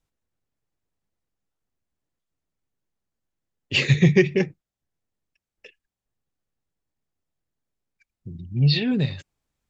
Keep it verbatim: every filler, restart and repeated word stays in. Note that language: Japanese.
にじゅうねん。